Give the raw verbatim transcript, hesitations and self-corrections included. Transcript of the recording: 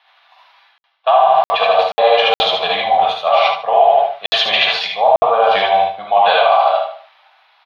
Daco cha las ledscha superiuras lascha pro, es quista sigunda versiun plü moderada.